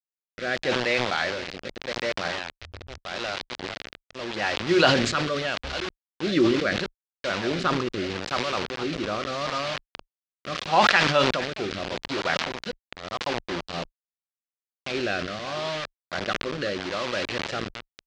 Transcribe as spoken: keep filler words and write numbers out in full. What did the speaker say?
ra chân đen lại rồi, đen đen lại à, không phải là lâu dài như là hình xăm đâu nha. Ví dụ như các bạn thích, các bạn muốn xăm thì hình xăm nó là một cái thứ gì đó nó nó nó khó khăn hơn trong cái trường hợp mà ví dụ bạn không thích, nó không phù hợp, hay là nó bạn gặp vấn đề gì đó về cái hình xăm